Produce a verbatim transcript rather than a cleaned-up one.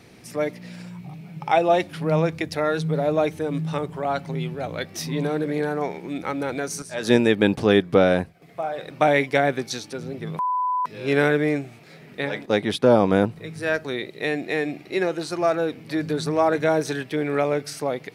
It's like, I like relic guitars, but I like them punk rockly relicked. You know what I mean? I don't. I'm not necessarily. As in, they've been played by. By by a guy that just doesn't give a. Yeah. You know what I mean? And like, like your style, man. Exactly. And and you know, there's a lot of dude. There's a lot of guys that are doing relics like